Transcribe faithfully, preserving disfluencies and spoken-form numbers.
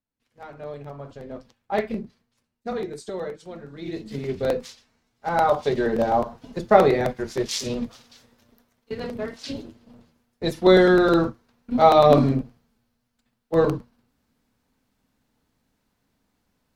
not knowing how much I know. I can tell you the story. I just wanted to read it to you, but I'll figure it out. It's probably after fifteen. Is it thirteen? It's where, um, where